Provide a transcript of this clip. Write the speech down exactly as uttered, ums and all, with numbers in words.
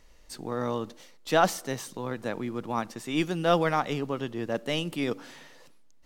this world justice, Lord, that we would want to see, even though we're not able to do that. Thank you